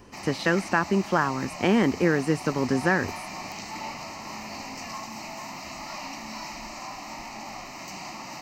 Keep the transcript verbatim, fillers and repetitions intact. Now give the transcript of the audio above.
to show-stopping flowers and irresistible desserts.